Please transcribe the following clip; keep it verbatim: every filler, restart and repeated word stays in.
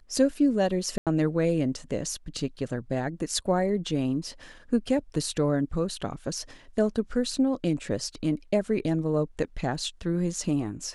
So few letters found their way into this particular bag that Squire Janes, who kept the store and post office, felt a personal interest in every envelope that passed through his hands.